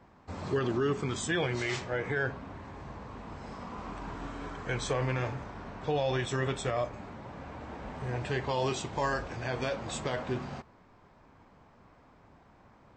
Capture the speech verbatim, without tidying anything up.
where the roof and the ceiling meet right here. And so I'm going to pull all these rivets out and take all this apart and have that inspected.